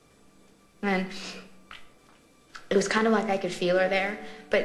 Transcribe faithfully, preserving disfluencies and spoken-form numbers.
And it was kind of like I could feel her there, but